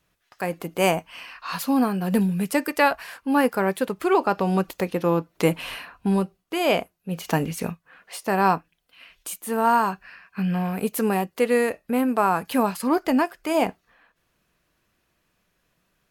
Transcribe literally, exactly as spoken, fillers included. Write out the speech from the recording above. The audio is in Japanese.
とか言ってて、あ、そうなんだ。でもめちゃくちゃうまいからちょっとプロかと思ってたけどって思って見てたんですよ。そしたら、実は、あの、いつもやってるメンバー、今日は揃ってなくて、